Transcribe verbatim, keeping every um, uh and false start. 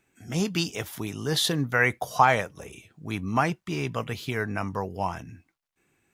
maybe if we listen very quietly, we might be able to hear number one.